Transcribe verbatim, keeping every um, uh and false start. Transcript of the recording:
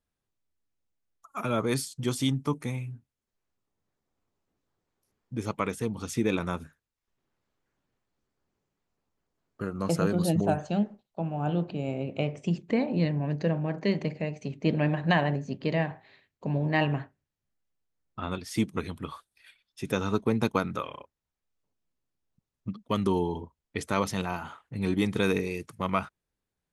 A la vez, yo siento que desaparecemos así de la nada, pero no Esa es tu sabemos muy. sensación como algo que existe y en el momento de la muerte deja de existir, no hay más nada, ni siquiera como un alma. Ándale, sí, por ejemplo, si te has dado cuenta cuando, cuando estabas en la, en el vientre de tu mamá,